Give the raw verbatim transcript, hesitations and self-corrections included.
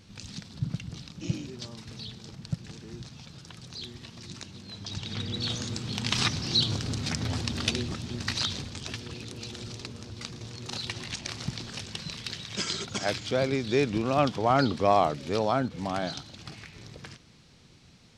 Actually, they do not want God, they want Maya.